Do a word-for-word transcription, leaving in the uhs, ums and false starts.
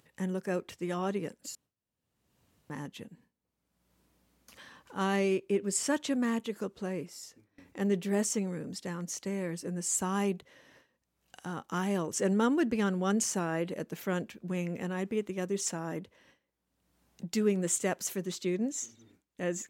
and look out to the audience. Imagine. I, it was such a magical place. And the dressing rooms downstairs and the side uh, aisles. And Mom would be on one side at the front wing, and I'd be at the other side doing the steps for the students as